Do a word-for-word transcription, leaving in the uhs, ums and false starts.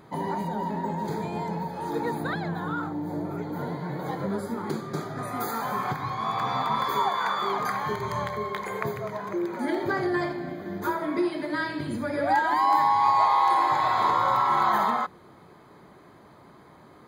anybody like R and B in the nineties where you're at?